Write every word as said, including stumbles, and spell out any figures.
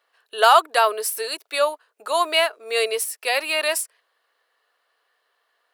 lock ڈاونہٕ سۭتۍ پیوٚو گوٚو مےٚ میٲنِس کیریرس